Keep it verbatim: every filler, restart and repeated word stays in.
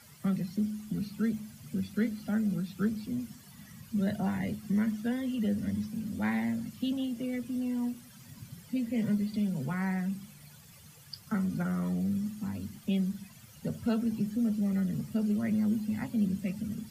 on the restrict, restrict certain restrictions. But like my son, he doesn't understand why. Like, he needs therapy now. He can't understand why I'm gone. Like in the public, it's too much going on in the public right now. We can't. I can't even take him